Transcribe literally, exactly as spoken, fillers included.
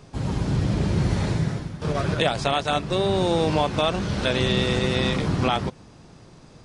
Ya, salah satu motor dari pelaku